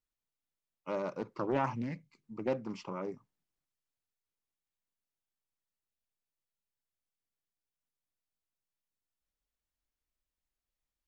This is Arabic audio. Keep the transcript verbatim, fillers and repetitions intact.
آه، الطبيعة هناك بجد مش طبيعية.